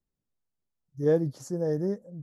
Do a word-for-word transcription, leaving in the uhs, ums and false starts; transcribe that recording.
Diğer ikisi neydi?